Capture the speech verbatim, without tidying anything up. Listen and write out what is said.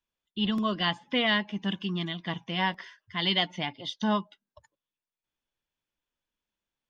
Irungo Gazteak, etorkinen elkarteak, kaleratzeak stop...